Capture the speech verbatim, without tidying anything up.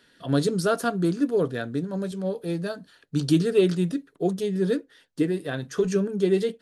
Amacım zaten belli bu arada, yani benim amacım o evden bir gelir elde edip o gelirin gele, yani çocuğumun gelecek